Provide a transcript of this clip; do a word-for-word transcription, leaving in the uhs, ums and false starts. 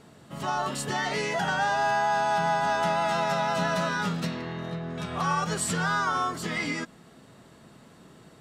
Folks, stay up. All the songs that you